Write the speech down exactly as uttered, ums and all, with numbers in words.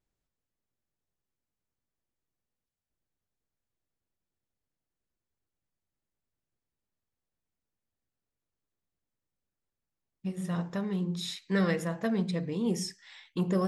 Exatamente. Não, exatamente, é bem isso. Então,